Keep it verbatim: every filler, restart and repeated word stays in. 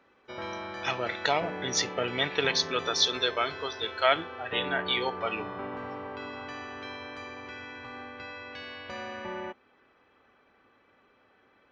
Abarcaba principalmente la explotación de bancos de cal, arena y ópalo.